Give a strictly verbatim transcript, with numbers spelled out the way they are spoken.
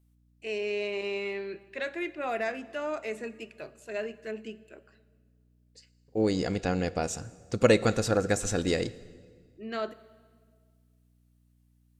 Eh, creo que mi peor hábito es el TikTok. Soy adicta al TikTok. Uy, a mí también me pasa. ¿Tú por ahí cuántas horas gastas al día ahí? No